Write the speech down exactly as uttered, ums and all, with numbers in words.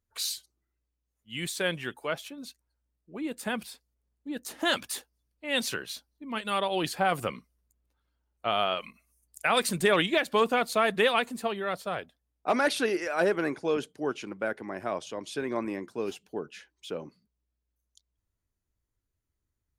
You send your questions. We attempt, we attempt answers. We might not always have them. Um, Alex and Dale, are you guys both outside? Dale, I can tell you're outside. I'm actually, I have an enclosed porch in the back of my house, so I'm sitting on the enclosed porch. So